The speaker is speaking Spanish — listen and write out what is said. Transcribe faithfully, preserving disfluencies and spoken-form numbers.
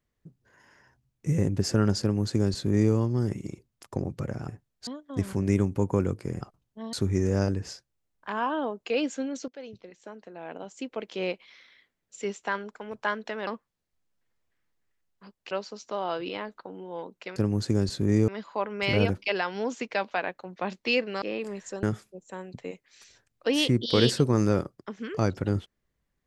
Eh, empezaron a hacer música en su idioma y como para Ah, difundir un poco lo que ah, sus ideales. ah, ok, suena súper interesante, la verdad, sí, porque si están como tan temerosos todavía, como que Hacer música en su idioma, mejor medio claro. que la música para compartir, ¿no? Ok, me suena No, interesante. Oye, sí, por y... eso cuando... ujú, Ay, perdón.